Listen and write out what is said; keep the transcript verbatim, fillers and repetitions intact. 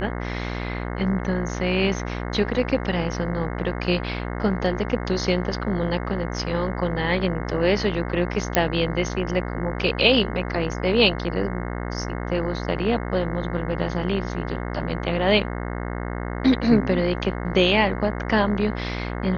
¿verdad? Entonces, yo creo que para eso no, pero que con tal de que tú sientas como una conexión con alguien y todo eso, yo creo que está bien decirle como que, hey, me caíste bien, ¿quieres, si te gustaría, podemos volver a salir, si yo también te agradé, pero de que dé algo a cambio en